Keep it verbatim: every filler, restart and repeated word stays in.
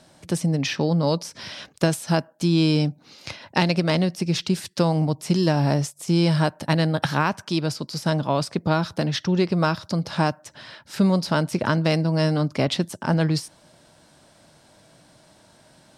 Das in den Shownotes. Das hat die eine gemeinnützige Stiftung, Mozilla heißt sie, hat einen Ratgeber sozusagen rausgebracht, eine Studie gemacht und hat fünfundzwanzig Anwendungen und Gadgets analysiert.